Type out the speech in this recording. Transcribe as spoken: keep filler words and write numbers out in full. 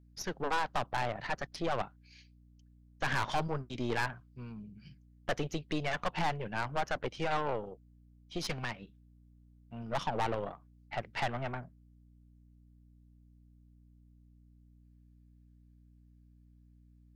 รู้สึกว่าต่อไปอ่ะถ้าจะเที่ยวอ่ะจะหาข้อมูลดีๆละอืมแต่จริงๆปีนี้ก็แพลนอยู่นะว่าจะไปเที่ยวที่เชียงใหม่อืมแล้วของวาโลอ่ะแพลนแพลนว่าไงบ้าง